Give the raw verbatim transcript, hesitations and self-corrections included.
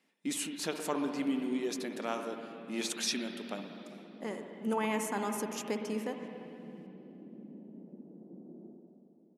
Isso, de certa forma, diminui esta entrada e este crescimento do P A N? Uh, não é essa a nossa perspectiva.